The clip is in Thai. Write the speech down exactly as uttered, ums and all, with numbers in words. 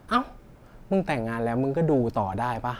เอ้ามึงแต่งงานแล้วมึงก็ดูต่อได้ปะ